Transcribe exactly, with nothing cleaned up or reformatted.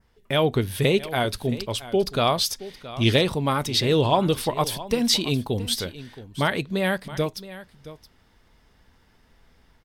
elke week uitkomt als podcast, die regelmaat is heel handig voor advertentieinkomsten. Maar ik merk dat